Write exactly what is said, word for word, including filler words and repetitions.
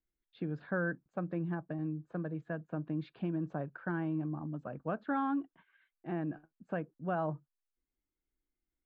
She was hurt. Something happened. Somebody said something. She came inside crying, and mom was like, "What's wrong?" And it's like, well,